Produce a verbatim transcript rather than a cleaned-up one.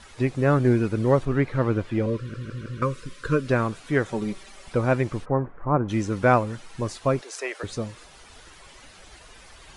Dick now knew that the North would recover the field, and the South, cut down fearfully, though having performed prodigies of valor, must fight to save herself.